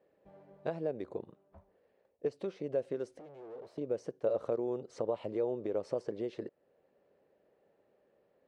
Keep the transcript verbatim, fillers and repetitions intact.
أهلا بكم. استشهد فلسطيني وأصيب ستة آخرون صباح اليوم برصاص الجيش